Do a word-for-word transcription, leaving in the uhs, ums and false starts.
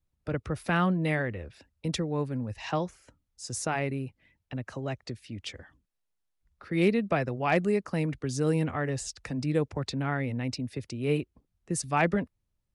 but a profound narrative interwoven with health, society, and a collective future. Created by the widely acclaimed Brazilian artist Candido Portinari in nineteen fifty-eight, this vibrant